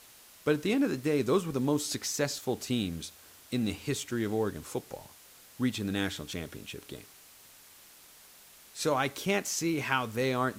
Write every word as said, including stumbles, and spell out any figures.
But at the end of the day, those were the most successful teams in the history of Oregon football, reaching the national championship game. So I can't see how they aren't